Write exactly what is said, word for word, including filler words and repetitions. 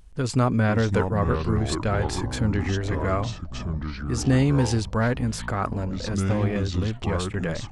Does not matter that Robert Bruce died six hundred years ago. His name is as bright in Scotland as though he had lived yesterday.